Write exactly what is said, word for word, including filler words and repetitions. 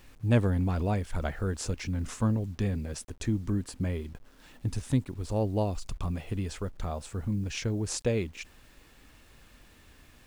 Never in my life had I heard such an infernal din as the two brutes made, and to think it was all lost upon the hideous reptiles for whom the show was staged.